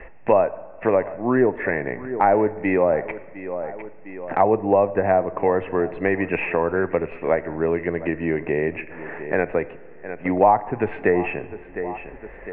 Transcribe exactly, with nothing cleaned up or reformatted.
But for like real training, I would be like, I would love to have a course where it's maybe just shorter, but it's like really going to give you a gauge, and it's like you walk to the station.